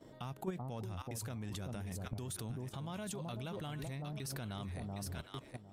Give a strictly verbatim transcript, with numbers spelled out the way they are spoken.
आपको एक पौधा इसका मिल जाता है। दोस्तों, हमारा जो अगला प्लांट है इसका नाम है इसका नाम है